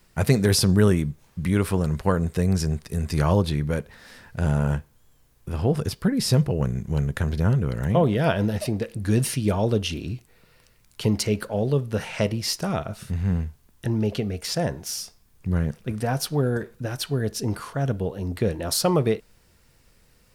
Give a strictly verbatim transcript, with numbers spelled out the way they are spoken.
I think there's some really beautiful and important things in in theology, but uh, the whole it's pretty simple when when it comes down to it, right? Oh yeah, and I think that good theology can take all of the heady stuff mm-hmm. and make it make sense. Right. Like that's where that's where it's incredible and good. Now some of it